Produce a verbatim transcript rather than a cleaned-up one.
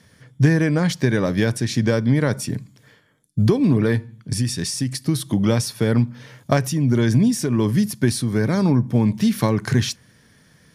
de renaștere la viață și de admirație. Domnule, zise Sixtus cu glas ferm, ați îndrăzni să loviți pe suveranul pontif al creștinilor.